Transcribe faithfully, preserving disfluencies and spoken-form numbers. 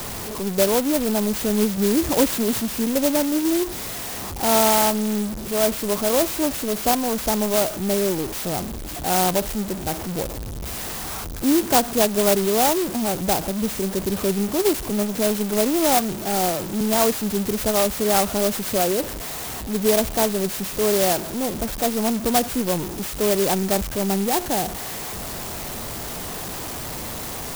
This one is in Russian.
здоровья, вы нам еще нужны, очень-очень сильно вы нам нужны. Желаю всего хорошего, всего самого-самого наилучшего. В общем-то так, вот. И, как я говорила, да, так быстренько переходим к выпуску, но, как я уже говорила, меня очень заинтересовал сериал «Хороший человек», где рассказывается история, ну, так скажем, он по мотивам истории ангарского маньяка.